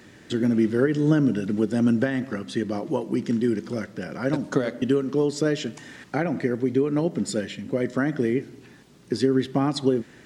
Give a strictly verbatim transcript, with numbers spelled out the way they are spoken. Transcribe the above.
They're going to be very limited with them in bankruptcy about what we can do to collect that. I don't care if you do it in closed session. I don't care if we do it in open session. Quite frankly, it's irresponsible.